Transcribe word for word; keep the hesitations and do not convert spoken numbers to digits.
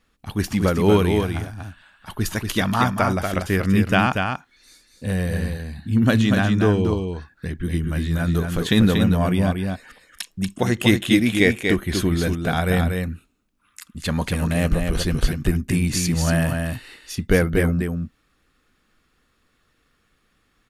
a questi, a questi valori, valori a, a questa, questa chiamata, chiamata alla fraternità, fraternità eh, immaginando, immaginando, eh, più che immaginando, immaginando facendo, facendo memoria, memoria di qualche chierichetto che sull'altare, diciamo che non è proprio sempre attentissimo, eh. si perde un, un